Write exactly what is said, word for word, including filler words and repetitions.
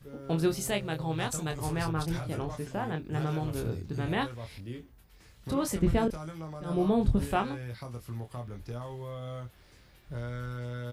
On faisait aussi ça avec ma grand-mère, c'est ma grand-mère Marie qui a lancé ça, la, la maman de, de ma mère. Tout, c'était faire un moment entre femmes.